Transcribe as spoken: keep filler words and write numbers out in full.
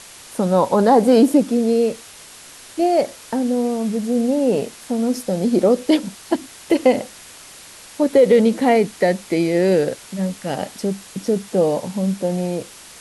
その同じ遺跡に。で、あの、無事にその人に拾ってもらって、ホテルに帰ったっていう、なんか、ちょ、ちょっと本当に